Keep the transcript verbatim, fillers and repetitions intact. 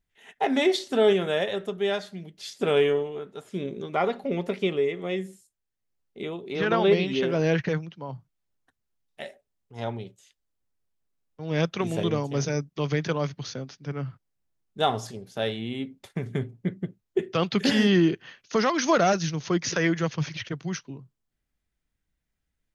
É meio estranho, né? Eu também acho muito estranho. Assim, não nada contra quem lê, mas eu, eu não Geralmente a leria. galera escreve muito mal. É, realmente. Não é todo Isso mundo, aí não, mas tinha. é noventa e nove por cento, entendeu? Não, sim, isso aí. Tanto que. Foi Jogos Vorazes, não foi que saiu de uma fanfic de Crepúsculo?